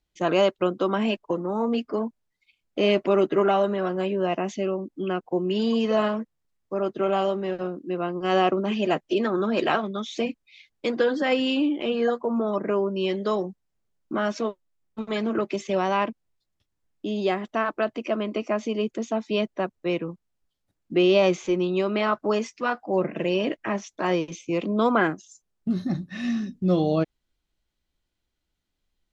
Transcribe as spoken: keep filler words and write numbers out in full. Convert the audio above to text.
salga de pronto más económico. Eh, por otro lado, me van a ayudar a hacer un- una comida. Por otro lado, me, me van a dar una gelatina, unos helados, no sé. Entonces ahí he ido como reuniendo más o menos lo que se va a dar y ya está prácticamente casi lista esa fiesta, pero vea, ese niño me ha puesto a correr hasta decir no más. No,